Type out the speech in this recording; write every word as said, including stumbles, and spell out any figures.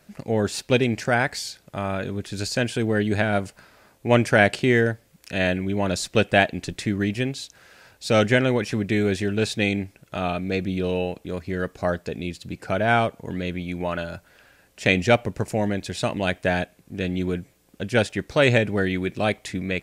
or splitting tracks, uh, which is essentially where you have one track here and we want to split that into two regions. So generally what you would do is you're listening, uh, maybe you'll you'll hear a part that needs to be cut out, or maybe you want to change up a performance or something like that. Then you would adjust your playhead where you would like to make